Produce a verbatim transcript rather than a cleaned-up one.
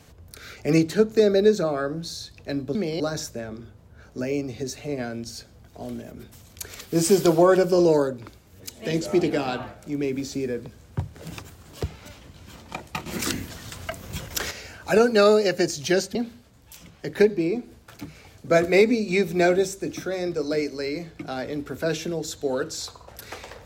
And he took them in his arms and blessed them, laying his hands on them. This is the word of the Lord. Thanks be to God. You may be seated. I don't know if it's just me. It could be. But maybe you've noticed the trend lately uh, in professional sports